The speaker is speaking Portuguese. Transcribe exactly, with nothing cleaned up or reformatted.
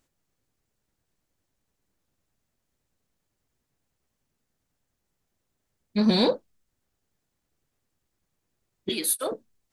Uhum, isso.